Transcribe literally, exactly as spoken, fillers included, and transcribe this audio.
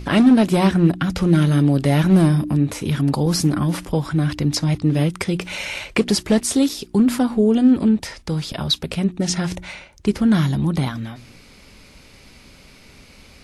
hundert Jahren atonaler Moderne und ihrem großen Aufbruch nach dem Zweiten Weltkrieg gibt es plötzlich unverhohlen und durchaus bekenntnishaft die tonale Moderne.